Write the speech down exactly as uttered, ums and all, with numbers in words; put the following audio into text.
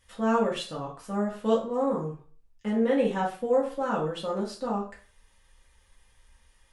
Flower stalks are a foot long, and many have four flowers on a stalk.